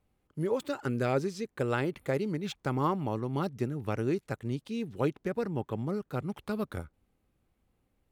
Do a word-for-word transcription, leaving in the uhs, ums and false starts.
مےٚ اوس نہٕ اندازٕ ز کلاینٹ کرِ مےٚ نش تمام معلومات دنہٕ ورٲے تکنیکی وائٹ پیپر مکمل کرنک توقع۔